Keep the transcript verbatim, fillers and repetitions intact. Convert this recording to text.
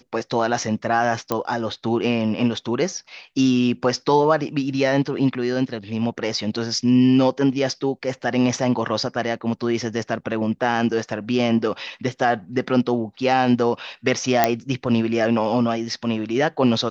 pues todas las entradas to- a los tour en, en los tours y pues todo vari- iría dentro, incluido entre el mismo precio. Entonces no tendrías tú que estar en esa engorrosa tarea, como tú dices, de estar preguntando, de estar viendo, de estar de pronto buqueando, ver si hay disponibilidad o no, o no hay disponibilidad. Con nosotros